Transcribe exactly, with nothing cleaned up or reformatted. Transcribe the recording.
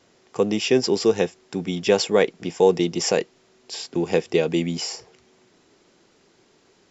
conditions also have to be just right before they decides to have their babies